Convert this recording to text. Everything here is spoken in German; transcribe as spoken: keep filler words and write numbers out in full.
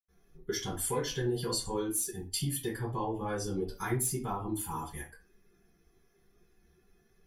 bestand vollständig aus Holz in Tiefdeckerbauweise mit einziehbarem Fahrwerk.